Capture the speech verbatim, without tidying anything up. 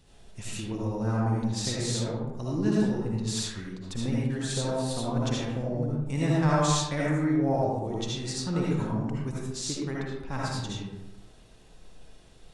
if you will allow me to say so, a little indiscreet, to make yourself so much at home in a house every wall of which is honeycombed with secret passages.